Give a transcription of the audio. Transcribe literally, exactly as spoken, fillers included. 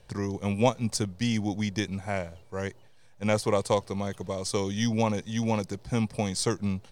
through and wanting to be what we didn't have, right? And that's what I talked to Mike about. So you wanted you wanted to pinpoint certain